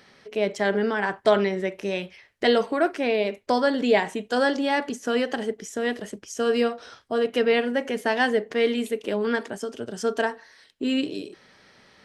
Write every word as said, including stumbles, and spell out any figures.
Que echarme maratones, de que te lo juro que todo el día, así todo el día, episodio tras episodio tras episodio, o de que ver de que sagas de pelis, de que una tras otra tras otra. Y,